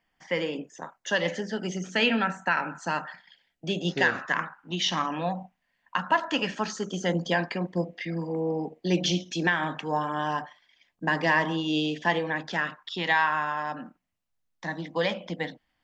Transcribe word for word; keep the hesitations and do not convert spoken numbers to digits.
differenza, cioè nel senso che se sei in una stanza Sì, dedicata, diciamo, a parte che forse ti senti anche un po' più legittimato a magari fare una chiacchiera, tra virgolette, per